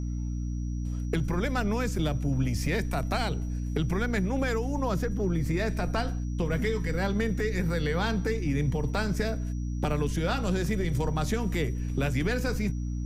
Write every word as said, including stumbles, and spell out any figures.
El problema no es la publicidad estatal. El problema es, número uno, hacer publicidad estatal sobre aquello que realmente es relevante y de importancia para los ciudadanos, es decir, de información que las diversas